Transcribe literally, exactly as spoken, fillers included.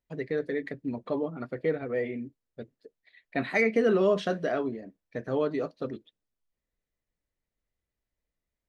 واحدة كده تقريبا كانت منقبة، أنا فاكرها باين. كانت- كان حاجة كده اللي هو شد قوي يعني، كانت هو دي أكتر.